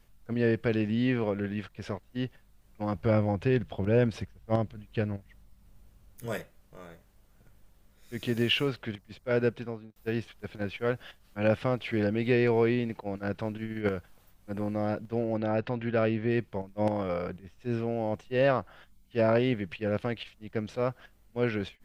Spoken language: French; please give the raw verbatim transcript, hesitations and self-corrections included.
Comme il n'y avait pas les livres, le livre qui est sorti, ils l'ont un peu inventé. Le problème, c'est que ça sort un peu du canon. Ouais, ouais. Que qu'il y ait des choses que tu puisses pas adapter dans une série, c'est tout à fait naturel. Mais à la fin, tu es la méga héroïne qu'on a attendu, euh, dont on a, dont on a attendu l'arrivée pendant euh, des saisons entières, qui arrive et puis à la fin qui finit comme ça. Moi, je suis